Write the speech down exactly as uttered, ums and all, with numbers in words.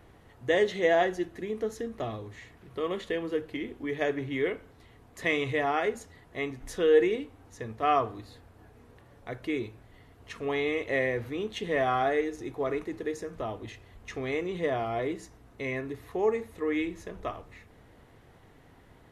dez reais e trinta centavos. Então nós temos aqui, we have here ten reais and thirty centavos. Aqui, vinte reais e quarenta e três centavos. twenty reais and forty-three centavos.